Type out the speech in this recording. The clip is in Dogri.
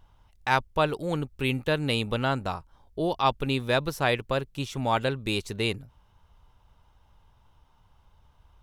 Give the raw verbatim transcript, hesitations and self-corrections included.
एप्पल हून प्रिंटर नेईं बनांदा, ओह् अपनी वैबसाइट पर किश माडल बेचदे न।